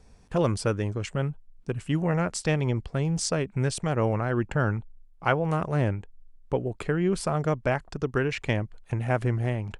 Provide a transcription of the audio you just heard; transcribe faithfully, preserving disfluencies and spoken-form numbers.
"Tell him," said the Englishman, "that if you are not standing in plain sight in this meadow when I return, I will not land, but will carry Usanga back to the British camp and have him hanged."